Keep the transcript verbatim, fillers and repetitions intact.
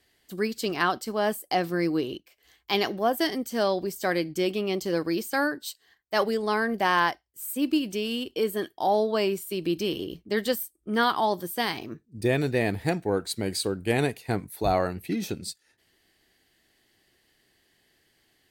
reaching out to us every week. And it wasn't until we started digging into the research that we learned that C B D isn't always C B D. They're just not all the same. Danadan Hempworks makes organic hemp flower infusions.